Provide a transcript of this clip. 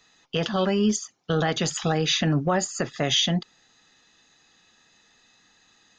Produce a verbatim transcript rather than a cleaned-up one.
Italy's legislation was sufficient.